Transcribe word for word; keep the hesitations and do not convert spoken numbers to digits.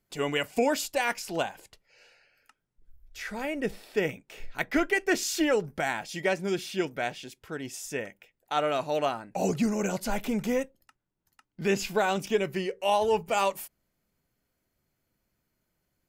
Two, and we have four stacks left. Trying to think. I could get the shield bash. You guys know the shield bash is pretty sick. I don't know. Hold on. Oh, you know what else I can get? This round's gonna be all about